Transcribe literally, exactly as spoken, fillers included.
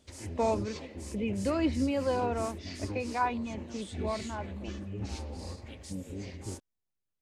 pobre, pedir dois mil euros a quem ganha tipo ordenado mínimo.